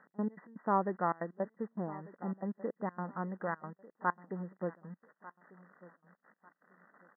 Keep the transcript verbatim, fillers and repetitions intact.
Anderson saw the guard lift his hands and then sit down on the ground, clasping his bosom.